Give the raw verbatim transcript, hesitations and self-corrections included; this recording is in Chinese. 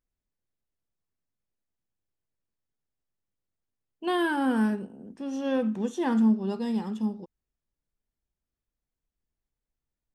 那就是不是阳澄湖的跟阳澄湖。